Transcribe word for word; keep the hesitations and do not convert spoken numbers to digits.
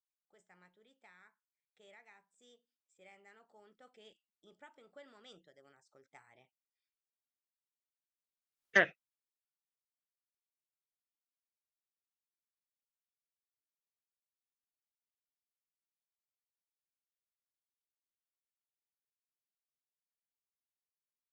questa maturità che i ragazzi si rendano conto che in- proprio in quel momento devono ascoltare. Certo.